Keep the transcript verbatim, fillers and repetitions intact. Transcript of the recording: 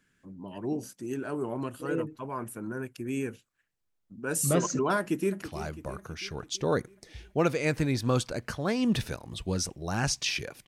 معروف تقيل قوي، عمر خيرت طبعا فنان كبير. Clive Barker short story. One of Anthony's most acclaimed films was Last Shift,